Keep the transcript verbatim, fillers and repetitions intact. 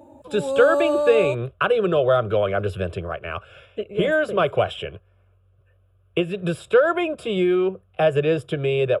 disturbing Whoa. thing, I don't even know where I'm going. I'm just venting right now. Yes, Here's please. my question. Is it disturbing to you as it is to me that